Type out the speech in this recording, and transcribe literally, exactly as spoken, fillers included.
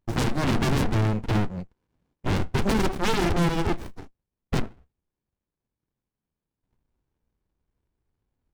is really very, very important. But then it's really, really